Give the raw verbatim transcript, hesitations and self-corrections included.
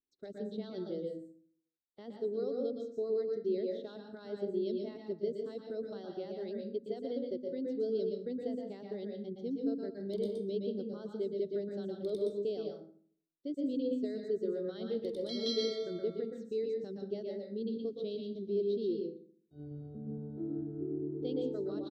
Pressing challenges. As the world looks forward to the Earthshot Prize and the impact of this high-profile gathering, it's evident that Prince William, Princess Catherine, and Tim Cook are committed to making a positive difference on a global scale. This meeting serves as a reminder that when leaders from different spheres come together, meaningful change can be achieved. Thanks for watching.